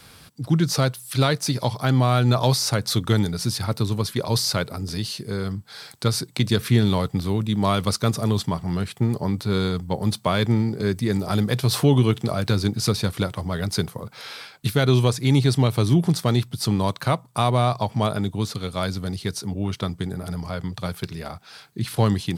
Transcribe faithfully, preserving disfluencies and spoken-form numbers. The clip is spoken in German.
gute Zeit, vielleicht sich auch einmal eine Auszeit zu gönnen. Das ist ja, hat ja sowas wie Auszeit an sich. Das geht ja vielen Leuten so, die mal was ganz anderes machen möchten. Und bei uns beiden, die in einem etwas vorgerückten Alter sind, ist das ja vielleicht auch mal ganz sinnvoll. Ich werde sowas Ähnliches mal versuchen, zwar nicht bis zum Nordkap, aber auch mal eine größere Reise, wenn ich jetzt im Ruhestand bin in einem halben, dreiviertel Jahr. Ich freue mich jedenfalls.